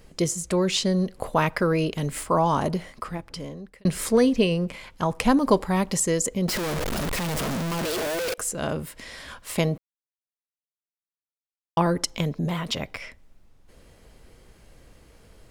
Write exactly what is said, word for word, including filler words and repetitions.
distortion, quackery, and fraud crept in, conflating alchemical practices into a, a kind of a muddy mix of fantasy, art, and magic.